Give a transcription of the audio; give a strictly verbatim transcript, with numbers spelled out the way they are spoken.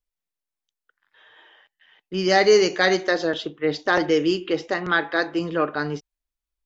L'ideari de Càritas Arxiprestal de Vic està emmarcat dins l'organització.